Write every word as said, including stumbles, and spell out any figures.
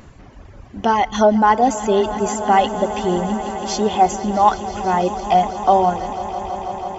But her mother said despite the pain, she has not cried at all.